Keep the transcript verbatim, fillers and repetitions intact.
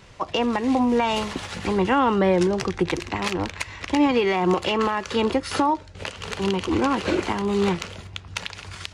Một em bánh bông lan. Em này rất là mềm luôn, cực kỳ chậm tan nữa. Tiếp theo thì là một em kem chất sốt. Em này cũng rất là chậm tan luôn nha.